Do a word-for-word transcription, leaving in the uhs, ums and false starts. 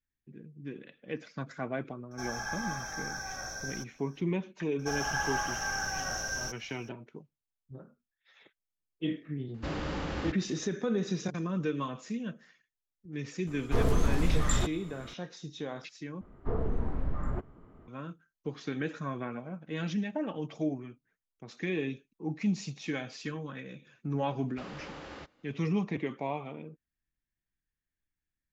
de, de être sans travail pendant longtemps. Donc, euh, ouais, il faut tout mettre de notre côté en recherche d'emploi. Ouais. Et puis, et puis c'est c'est pas nécessairement de mentir, mais c'est de vraiment aller chercher dans chaque situation avant pour se mettre en valeur. Et en général, on trouve, parce que euh, aucune situation est noire ou blanche. Il y a toujours quelque part euh,